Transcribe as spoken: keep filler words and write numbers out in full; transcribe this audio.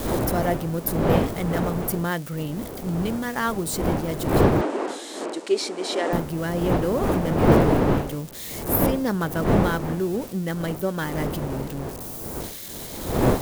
twaragi mutune na mahuti ma green nĩ maragucĩrĩria njũkĩ. Njũkĩ ici nĩ cia rangi wa yellow na mĩtwe mĩirũ, ciĩna mathagu ma blue na maitho ma rangi mũirũ.